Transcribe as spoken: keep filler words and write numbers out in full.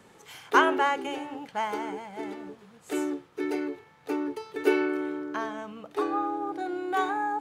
I'm back in class. I'm